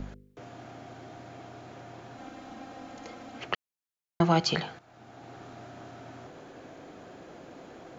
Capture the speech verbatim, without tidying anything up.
Основатель.